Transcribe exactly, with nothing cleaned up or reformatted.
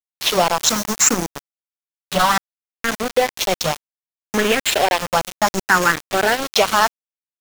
Suara sungguh-sungguh. Jawabannya mudah saja. Melihat seorang wanita ditawan orang jahat,